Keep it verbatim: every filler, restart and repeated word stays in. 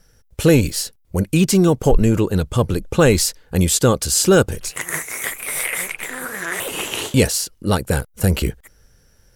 Please, when eating your pot noodle in a public place and you start to slurp it. Yes, like that, thank you.